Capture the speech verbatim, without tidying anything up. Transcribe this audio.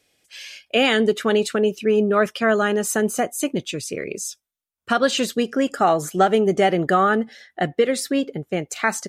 and the twenty twenty-three North Carolina Sunset Signature Series. Publishers Weekly calls Loving the Dead and Gone a bittersweet and fantastical